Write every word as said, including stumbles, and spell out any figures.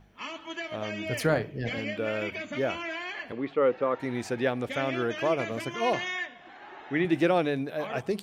Um, That's right. Yeah. And uh, yeah, and we started talking. And he said, "Yeah, I'm the founder at Cloud Hub." I was like, "Oh, we need to get on." And I think